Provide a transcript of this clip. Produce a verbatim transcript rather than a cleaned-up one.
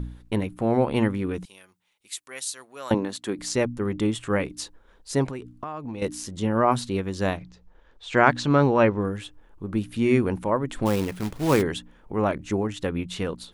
in a formal interview with him, express their willingness to accept the reduced rates simply augments the generosity of his act. Strikes among laborers would be few and far between if employers were like George W. Childs.